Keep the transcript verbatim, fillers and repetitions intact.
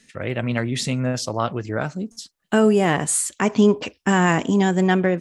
right? I mean, are you seeing this a lot with your athletes? Oh, yes. I think, uh, you know, the number of